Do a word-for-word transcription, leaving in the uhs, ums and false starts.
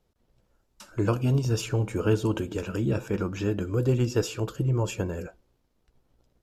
L'organisation du réseau de galeries a fait l'objet de modélisations tridimensionnelles.